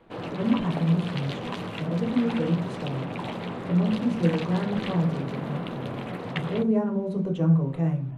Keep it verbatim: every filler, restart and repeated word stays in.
When the happening was finished, the everything was ready to start. The monkeys gave a grand party to the captain, and all the animals of the jungle came.